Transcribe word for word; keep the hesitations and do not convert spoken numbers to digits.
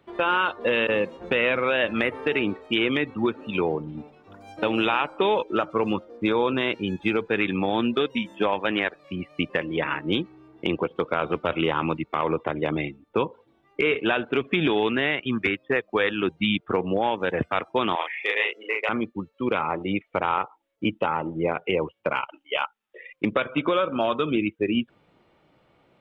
eh, per mettere insieme due filoni. Da un lato la promozione in giro per il mondo di giovani artisti italiani, e in questo caso parliamo di Paolo Tagliamento, e l'altro filone invece è quello di promuovere e far conoscere i legami culturali fra Italia e Australia. In particolar modo mi riferisco